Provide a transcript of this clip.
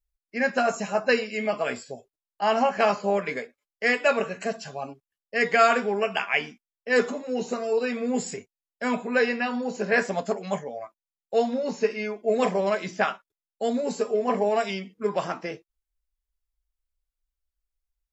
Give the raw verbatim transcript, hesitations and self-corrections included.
inantaasi hadday ii maqlayso aan halkaas soo dhigay ee dhabarka ka jaban ee gaarigu la dhacay ee ku muusanooday muuse een ku leeyahay muuse reer samatar uma roona oo muuse ii uma roona isaaq oo muuse uma roona ii dhul bahante